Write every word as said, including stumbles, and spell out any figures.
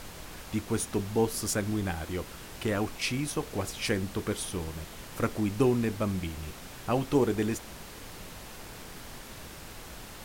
di questo boss sanguinario che ha ucciso quasi cento persone, fra cui donne e bambini, autore delle